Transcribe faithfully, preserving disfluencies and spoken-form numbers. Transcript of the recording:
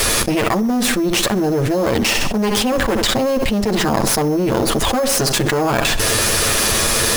They had almost reached another village when they came to a tiny painted house on wheels with horses to draw it.